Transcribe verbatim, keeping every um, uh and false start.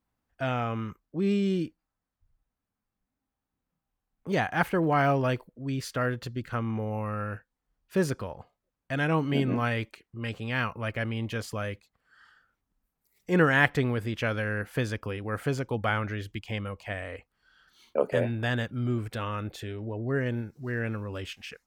um, we, yeah, after a while, like we started to become more physical. And I don't mean mm-hmm. like making out. Like, I mean, just like interacting with each other physically, where physical boundaries became okay. Okay. And then it moved on to, well, we're in, we're in a relationship